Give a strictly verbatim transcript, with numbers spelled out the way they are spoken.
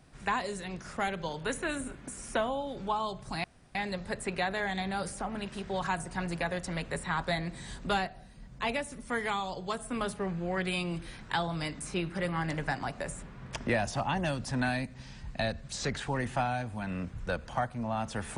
That is incredible. This is so well planned and put together, and I know so many people had to come together to make this happen. But I guess for y'all, what's the most rewarding element to putting on an event like this? Yeah, so I know tonight at six forty-five when the parking lots are full,